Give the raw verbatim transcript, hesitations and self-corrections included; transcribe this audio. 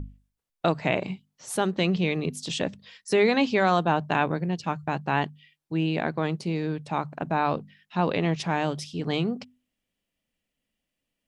okay, something here needs to shift. So you're going to hear all about that. We're going to talk about that. We are going to talk about how inner child healing